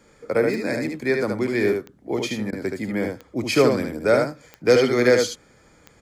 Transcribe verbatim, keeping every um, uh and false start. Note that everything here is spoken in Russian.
раввины, они при этом были очень такими учеными, да. Даже говорят,